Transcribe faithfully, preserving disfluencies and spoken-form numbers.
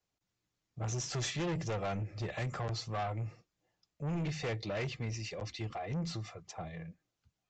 Was ist so schwierig daran, die Einkaufswagen ungefähr gleichmäßig auf die Reihen zu verteilen?